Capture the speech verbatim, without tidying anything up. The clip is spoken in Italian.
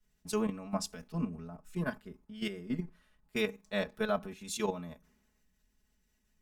quindi non mi aspetto nulla, fino a che ieri, che è per la precisione